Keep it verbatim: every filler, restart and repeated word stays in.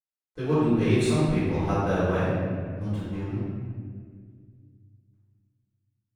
It wouldn't be if some people had their way, muttered Newman.